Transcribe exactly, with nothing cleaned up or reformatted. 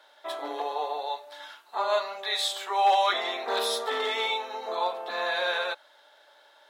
and destroying the sting of death.